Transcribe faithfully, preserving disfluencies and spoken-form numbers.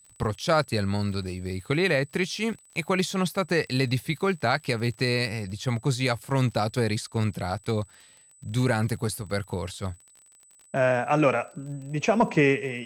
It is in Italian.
approcciati al mondo dei veicoli elettrici e quali sono state le difficoltà che avete, diciamo così, affrontato e riscontrato durante questo percorso. Eh, allora, diciamo che